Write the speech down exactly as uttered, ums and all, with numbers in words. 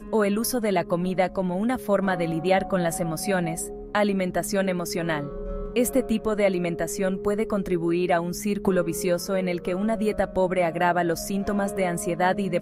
o el uso de la comida como una forma de lidiar con las emociones, alimentación emocional. Este tipo de alimentación puede contribuir a un círculo vicioso en el que una dieta pobre agrava los síntomas de ansiedad y depresión.